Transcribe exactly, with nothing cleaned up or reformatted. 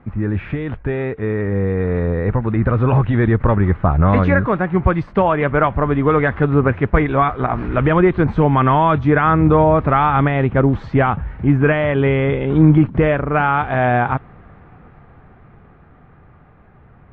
delle scelte e, e proprio dei traslochi veri e propri che fa, no? E ci racconta anche un po' di storia però proprio di quello che è accaduto, perché poi lo, la, l'abbiamo detto insomma, no? Girando tra America, Russia, Israele, Inghilterra, eh,